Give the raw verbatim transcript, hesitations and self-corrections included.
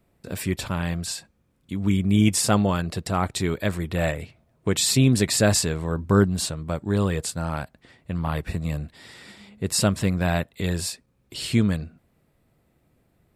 a few times, we need someone to talk to every day, which seems excessive or burdensome, but really it's not, in my opinion. It's something that is human.